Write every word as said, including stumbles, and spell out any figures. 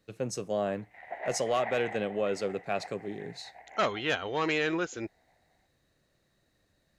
defensive line. That's a lot better than it was over the past couple of years. Oh, yeah. Well, I mean, and listen,